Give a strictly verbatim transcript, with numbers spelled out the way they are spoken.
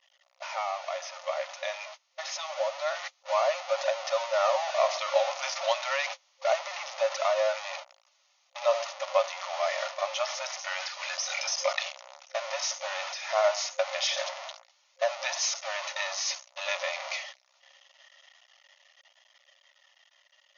how I survived, and I still wonder why, but until now, after all of this wondering, I believe that I am not the body who I am. I'm just a spirit who lives in this body, and this spirit has a mission, and this spirit is living.